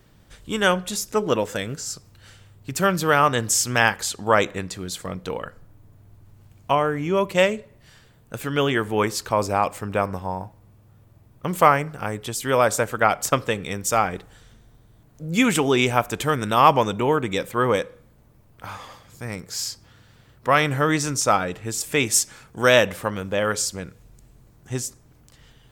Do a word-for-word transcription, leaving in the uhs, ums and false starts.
You know, just the little things. He turns around and smacks right into his front door. "Are you okay?" A familiar voice calls out from down the hall. "I'm fine. I just realized I forgot something inside. Usually you have to turn the knob on the door to get through it." "Oh, thanks." Brian hurries inside, his face red from embarrassment. His